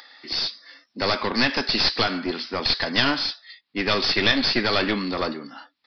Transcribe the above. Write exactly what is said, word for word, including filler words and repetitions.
de la corneta xisclant dins dels canyars i del silenci de la llum de la lluna.